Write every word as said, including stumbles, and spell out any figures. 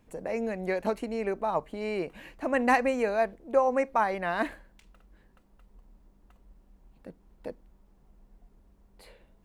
จะได้เงินเยอะเท่าที่นี่หรือเปล่าพี่ถ้ามันได้ไม่เยอะโดไม่ไปนะ